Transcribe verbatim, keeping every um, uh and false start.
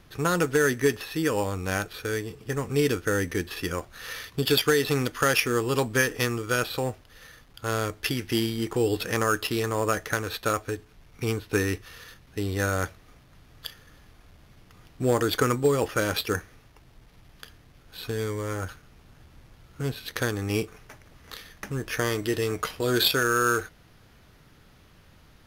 It's not a very good seal on that, so you, you don't need a very good seal. You're just raising the pressure a little bit in the vessel. Uh, P V equals N R T and all that kind of stuff. It means the the uh, water's going to boil faster. So uh, this is kind of neat. I'm going to try and get in closer.